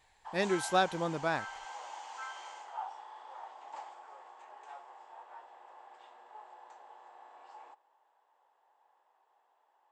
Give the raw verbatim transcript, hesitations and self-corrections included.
Andrews slapped him on the back.